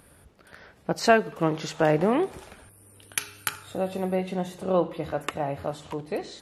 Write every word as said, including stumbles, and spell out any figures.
wat suikerklontjes bij doen. Zodat je een beetje een stroopje gaat krijgen als het goed is.